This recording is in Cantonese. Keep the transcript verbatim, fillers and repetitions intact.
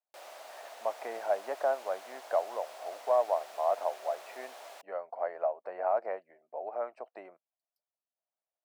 麥記係一間位於九龍土瓜灣馬頭圍村洋葵樓地下嘅元寶香燭店。